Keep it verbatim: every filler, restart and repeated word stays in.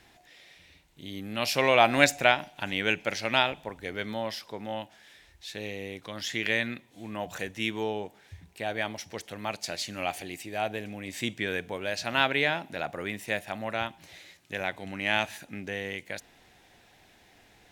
Y no solo la nuestra a nivel personal, porque vemos cómo se consiguen un objetivo que habíamos puesto en marcha, sino la felicidad del municipio de Puebla de Sanabria, de la provincia de Zamora, de la comunidad de Castilla.